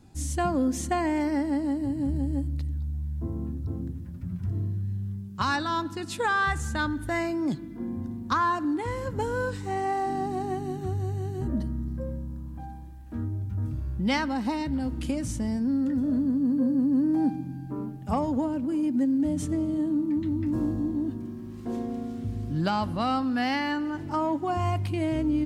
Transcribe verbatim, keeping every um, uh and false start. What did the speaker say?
So sad. I long to try something I've never had. Never had no kissing. Oh, what we've been missing. Lover man, oh, where can you